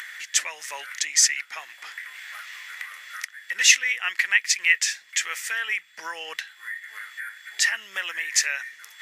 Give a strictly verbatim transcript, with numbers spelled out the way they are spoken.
twelve volt D C pump. Initially I'm connecting it to a fairly broad ten millimeter